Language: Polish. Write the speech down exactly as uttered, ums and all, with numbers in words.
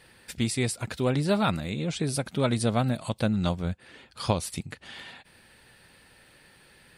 wpis jest aktualizowany i już jest zaktualizowany o ten nowy hosting.